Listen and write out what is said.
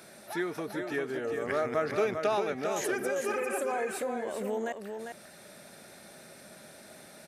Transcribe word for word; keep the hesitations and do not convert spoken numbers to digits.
Si u thot ky tjetri, vazhdojnë tallën, no? Shumë vullnet.